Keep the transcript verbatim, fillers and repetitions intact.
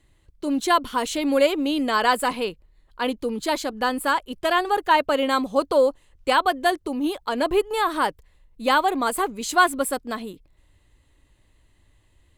तुमच्या भाषेमुळे मी नाराज आहे आणि तुमच्या शब्दांचा इतरांवर काय परिणाम होतो त्याबद्दल तुम्ही अनभिज्ञ आहात यावर माझा विश्वास बसत नाही.